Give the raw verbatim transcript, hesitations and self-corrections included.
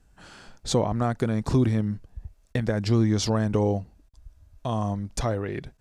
So I'm not going to include him in that Julius Randle um, tirade.